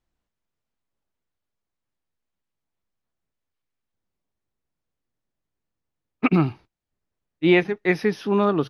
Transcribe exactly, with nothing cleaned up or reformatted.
Y ese, ese es uno de los